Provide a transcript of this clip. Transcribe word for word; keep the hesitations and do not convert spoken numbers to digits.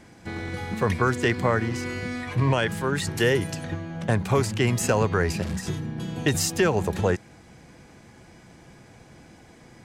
From birthday parties, my first date, and post-game celebrations, it's still the place.